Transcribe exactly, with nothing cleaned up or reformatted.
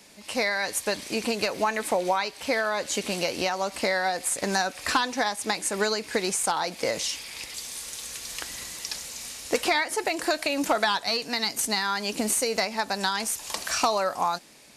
carrots, but you can get wonderful white carrots, you can get yellow carrots, and the contrast makes a really pretty side dish. The carrots have been cooking for about eight minutes now, and you can see they have a nice color on.